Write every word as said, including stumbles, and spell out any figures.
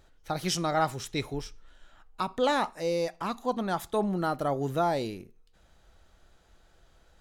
θα αρχίσω να γράφω στίχους. Απλά ε, άκουγα τον εαυτό μου να τραγουδάει